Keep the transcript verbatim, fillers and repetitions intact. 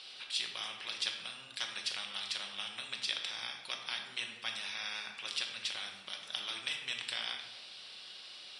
ជាបាលផ្លូវចិត្តហ្នឹងកាន់តែច្រើនឡើងច្រើនឡើងហ្នឹងបញ្ជាក់ថាគាត់អាចមានបញ្ហាផ្លូវចិត្តនឹងច្រើនបាទឥឡូវនេះមានការ